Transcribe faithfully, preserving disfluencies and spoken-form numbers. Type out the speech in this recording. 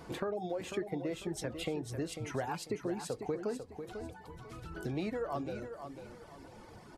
Internal moisture conditions have changed this drastically so quickly. The meter on the